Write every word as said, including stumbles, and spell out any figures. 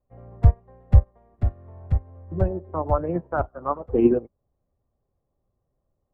من این سامانه ثبت نام غیر